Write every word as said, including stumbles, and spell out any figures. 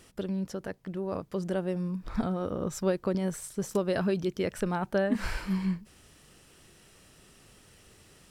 První co, tak jdu a pozdravím uh, svoje koně se slovy ahoj děti, jak se máte.